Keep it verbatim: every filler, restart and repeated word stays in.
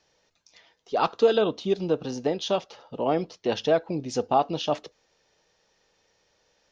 Die aktuelle rotierende Präsidentschaft räumt der Stärkung dieser Partnerschaft bei.